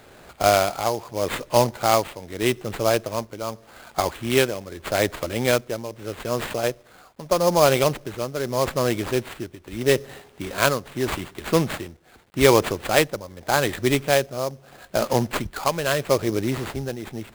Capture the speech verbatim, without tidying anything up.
äh, auch was Ankauf von Geräten und so weiter anbelangt. Auch hier da haben wir die Zeit verlängert, die Amortisationszeit. Und dann haben wir eine ganz besondere Maßnahme gesetzt für Betriebe, die an und für sich gesund sind, die aber zurzeit momentane Schwierigkeiten haben äh, und sie kommen einfach über dieses Hindernis nicht